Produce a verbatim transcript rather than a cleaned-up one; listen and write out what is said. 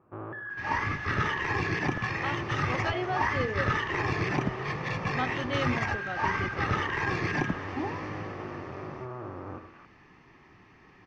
あ、わかります。マットデーモンとか出てた。